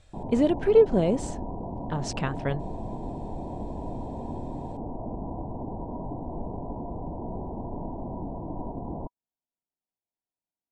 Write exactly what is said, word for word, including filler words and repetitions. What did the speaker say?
"Is it a pretty place?" asked Catherine.